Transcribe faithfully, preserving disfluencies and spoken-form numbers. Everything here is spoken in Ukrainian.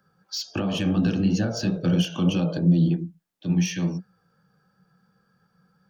Справжня модернізація перешкоджатиме їм, тому що